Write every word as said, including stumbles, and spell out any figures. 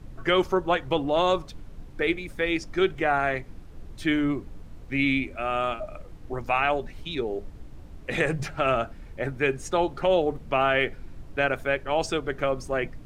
go from like beloved babyface good guy to the uh, reviled heel, and uh, and then Stone Cold by that effect also becomes like